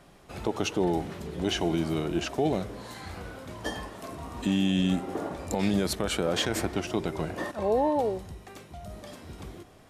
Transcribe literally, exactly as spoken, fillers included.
Только что вышел из, из школы, и он меня спрашивает, а шеф это что такое? О.